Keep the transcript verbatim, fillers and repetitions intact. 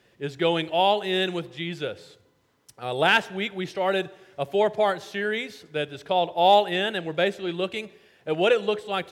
is going all in with Jesus. Uh, last week we started a four-part series that is called All In, and we're basically looking at what it looks like